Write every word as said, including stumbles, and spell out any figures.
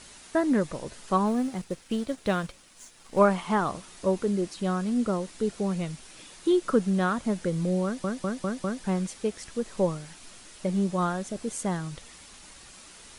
thunderbolt fallen at the feet of Dantes, or hell opened its yawning gulf before him, he could not have been more or, or, or, or transfixed with horror than he was at the sound